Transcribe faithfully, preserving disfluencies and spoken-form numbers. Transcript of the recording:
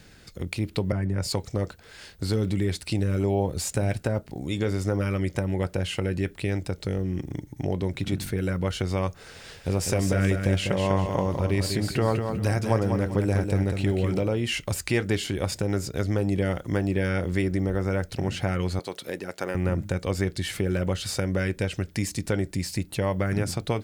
kriptobányászoknak zöldülést kínáló startup. Igaz, ez nem állami támogatással egyébként, tehát olyan módon kicsit féllábas ez a, ez a szembeállítás a, a, a részünkről, de hát van ennek, vagy lehet ennek jó oldala is. Az kérdés, hogy aztán ez, ez mennyire, mennyire védi meg az elektromos hálózatot, egyáltalán nem. Tehát azért is féllábas a szembeállítás, mert tisztítani tisztítja a bányászatot,